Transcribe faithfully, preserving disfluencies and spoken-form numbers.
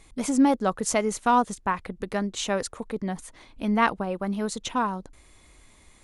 Missus Medlock had said his father's back had begun to show its crookedness in that way when he was a child.